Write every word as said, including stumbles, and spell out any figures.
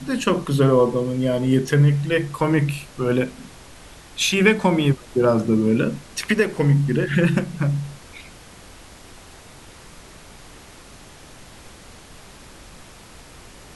de çok güzel o adamın, yani yetenekli, komik böyle, şive komiği biraz da böyle. Tipi de komik biri.